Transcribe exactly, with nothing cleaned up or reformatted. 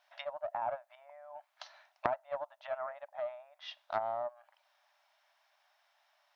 be able to add a view, might be able to generate a page. Um,